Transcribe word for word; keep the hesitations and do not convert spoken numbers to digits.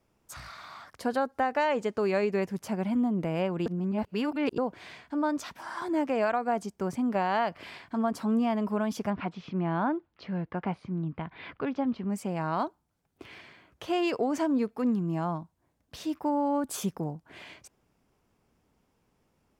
착 젖었다가 이제 또 여의도에 도착을 했는데 우리 미국을 또 한번 차분하게 여러 가지 또 생각 한번 정리하는 그런 시간 가지시면 좋을 것 같습니다. 꿀잠 주무세요. 케이 오삼육구 님이요. 피고 지고